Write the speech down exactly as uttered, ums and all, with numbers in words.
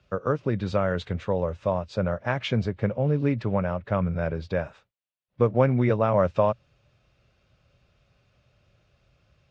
Our earthly desires control our thoughts and our actions. It can only lead to one outcome, and that is death. But when we allow our thought